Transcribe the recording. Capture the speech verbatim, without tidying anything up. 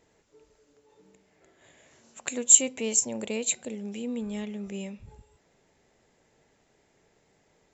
включи песню гречка люби меня люби